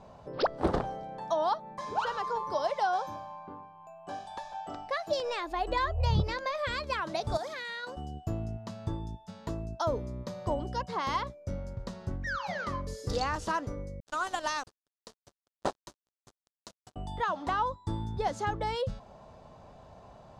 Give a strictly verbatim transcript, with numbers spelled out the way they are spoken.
Ủa, sao mà không cưỡi được? Có khi nào phải đốt đi nó mới hóa rồng để cưỡi không? Ừ, cũng có thể. Da xanh, nói là làm. Rồng đâu? Giờ sao đi?